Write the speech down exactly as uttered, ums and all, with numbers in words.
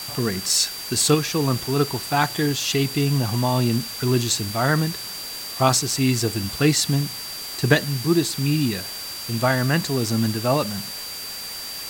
operates, the social and political factors shaping the Himalayan religious environment, processes of emplacement, Tibetan Buddhist media, environmentalism and development.